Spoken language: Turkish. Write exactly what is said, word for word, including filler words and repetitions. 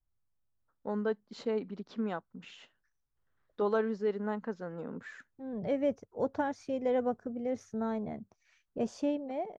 Onda şey birikim yapmış. Dolar üzerinden kazanıyormuş. Hmm, evet, o tarz şeylere bakabilirsin aynen. Ya şey mi?